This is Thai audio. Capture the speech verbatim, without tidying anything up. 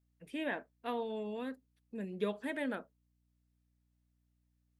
ที่แบบเอาเหมือนยกให้เป็นแบบ